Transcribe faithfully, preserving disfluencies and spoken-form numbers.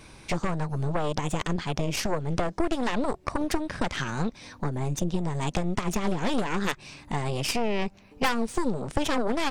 之后呢，我们为大家安排的是我们的固定栏目空中课堂。我们今天呢来跟大家聊一聊哈，呃，也是让父母非常无奈